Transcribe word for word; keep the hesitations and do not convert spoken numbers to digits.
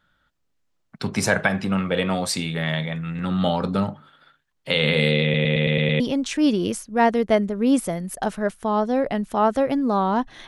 tutti i serpenti non velenosi che, che non mordono. E entreaties rather than the reasons of her father and father-in-law